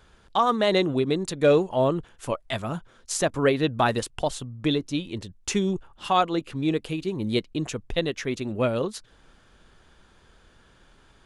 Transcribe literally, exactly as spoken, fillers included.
Are men and women to go on forever, separated by this possibility into two hardly communicating and yet interpenetrating worlds?